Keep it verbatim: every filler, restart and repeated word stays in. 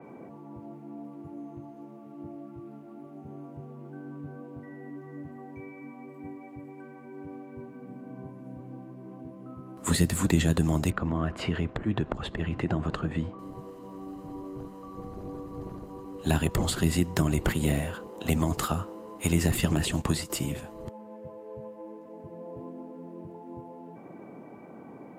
Vous êtes-vous déjà demandé comment attirer plus de prospérité dans votre vie? La réponse réside dans les prières, les mantras et les affirmations positives.